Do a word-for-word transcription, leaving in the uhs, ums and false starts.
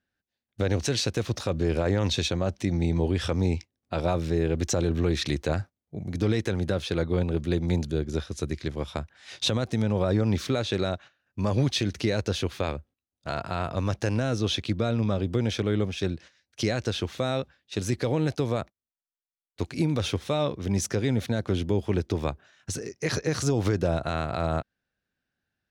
ואני רוצה לשתף אותך ברעיון ששמעתי ממורי חמי, הרב רב בצלאל בלוי שליטה, הוא מגדולי תלמידיו של הגאון רב לייב מינצברג, זכר צדיק לברכה. שמעתי ממנו רעיון נפלא של המהות של תקיעת השופר. המתנה הזו שקיבלנו מהריבונו של עולם של תקיעת השופר, של זיכרון לטובה. תוקעים בשופר ונזכרים לפני הקדוש ברוך הוא לטובה. אז איך, איך זה עובד?